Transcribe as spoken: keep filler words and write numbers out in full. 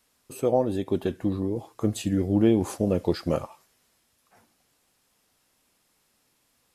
Josserand les écoutait toujours, comme s'il eût roulé au fond d'un cauchemar.